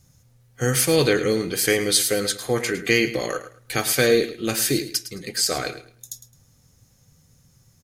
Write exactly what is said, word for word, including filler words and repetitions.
Her father owned the famous French Quarter gay bar, Café Lafite in Exile.